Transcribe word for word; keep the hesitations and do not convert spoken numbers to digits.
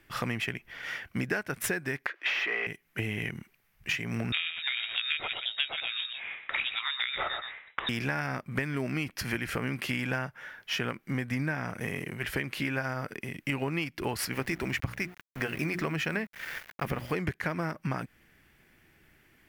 חכמים שלי. מידת הצדק ש... שהיא מונ... קהילה בינלאומית ולפעמים קהילה של המדינה ולפעמים קהילה עירונית או סביבתית או משפחתית, גרעינית, לא משנה, אבל אנחנו רואים בכמה מעגלים